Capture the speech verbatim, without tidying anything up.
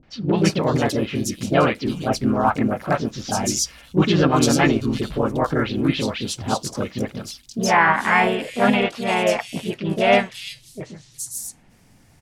Moving to organizations you can donate to, like the Moroccan Red Crescent Society, which is among the many who deployed workers and resources to help the quake's victims. Yeah, I donated today. If you can give, this is